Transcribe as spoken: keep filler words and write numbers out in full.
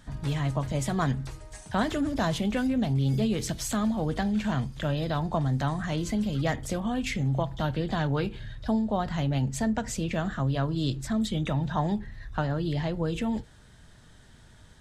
以下係國際新聞。台灣總統大選將於明年一月十三號登場，在野黨國民黨喺星期日召開全國代表大會，通過提名新北市長侯友宜參選總統。侯友宜喺會中